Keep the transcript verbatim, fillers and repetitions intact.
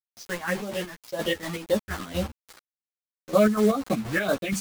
I wouldn't have said it any differently. Oh, you're welcome. Yeah, thanks